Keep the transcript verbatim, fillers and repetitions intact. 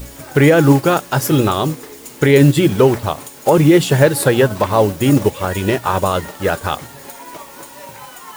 प्रिया लू का असल नाम प्रियंजी लो था और ये शहर सैयद बहाउद्दीन बुखारी ने आबाद किया था।